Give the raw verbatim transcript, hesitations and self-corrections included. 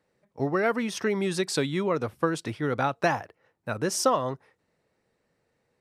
or wherever you stream music, so you are the first to hear about that. Now, this song